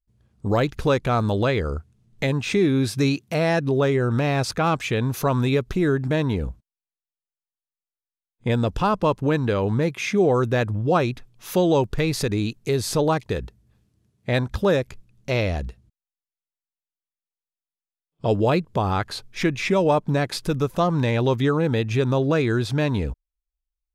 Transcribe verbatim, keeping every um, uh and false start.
Right-click on the layer and choose the Add Layer Mask option from the appeared menu. In the pop-up window, make sure that White Full Opacity is selected, and click Add. A white box should show up next to the thumbnail of your image in the Layers menu.